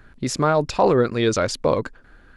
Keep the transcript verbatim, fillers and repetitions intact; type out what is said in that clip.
He smiled tolerantly as I spoke.